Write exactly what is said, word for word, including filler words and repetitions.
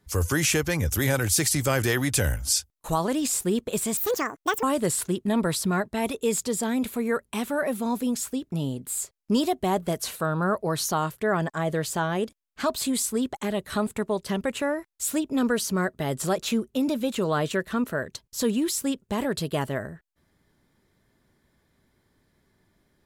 for free shipping and three sixty-five day returns. Quality sleep is essential. That's why the Sleep Number Smart Bed is designed for your ever-evolving sleep needs. Need a bed that's firmer or softer on either side? Helps you sleep at a comfortable temperature? Sleep Number Smart Beds let you individualize your comfort, so you sleep better together.